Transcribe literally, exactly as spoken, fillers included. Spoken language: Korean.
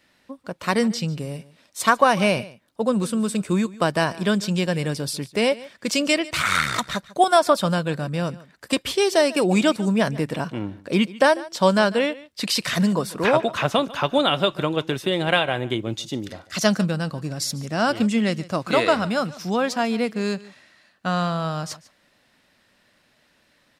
그러니까 다른 징계, 사과해 혹은 무슨 무슨 교육받아 이런 징계가 내려졌을 때 그 징계를 다 받고 나서 전학을 가면 그게 피해자에게 오히려 도움이 안 되더라. 음. 그러니까 일단 전학을 즉시 가는 것으로. 가고, 가서, 가고 나서 그런 것들을 수행하라라는 게 이번 취지입니다. 가장 큰 변화는 거기 같습니다. 예. 김준일 에디터. 그런가 예. 하면 구월 사일에 그 어,